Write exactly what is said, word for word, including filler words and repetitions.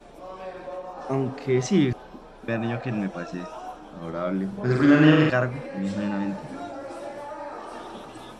Aunque sí, el niño que me parece adorable. Pues el primer niño que cargo, genuinamente.